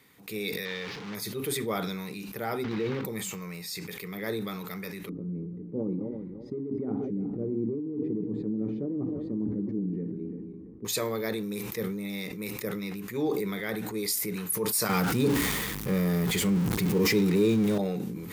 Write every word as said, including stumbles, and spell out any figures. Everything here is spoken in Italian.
che eh, innanzitutto si guardano i travi di legno come sono messi, perché magari vanno cambiati totalmente. Poi se le piacciono i travi di legno ce li possiamo lasciare, ma possiamo anche aggiungerli, possiamo magari metterne, metterne di più, e magari questi rinforzati, eh, ci sono tipologie di legno